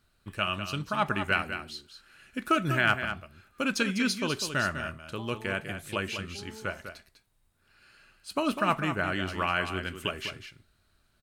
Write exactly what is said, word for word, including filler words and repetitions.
incomes, and property values. It couldn't happen, but it's a useful experiment to look at inflation's effect. Suppose property values rise with inflation.